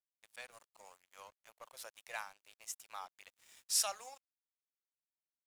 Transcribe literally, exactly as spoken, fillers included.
è vero orgoglio, è un qualcosa di grande, inestimabile. Saluto